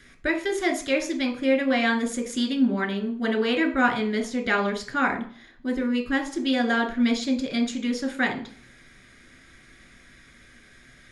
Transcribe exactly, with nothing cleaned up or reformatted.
Breakfast had scarcely been cleared away on the succeeding morning when a waiter brought in Mister Dowler's card, with a request to be allowed permission to introduce a friend.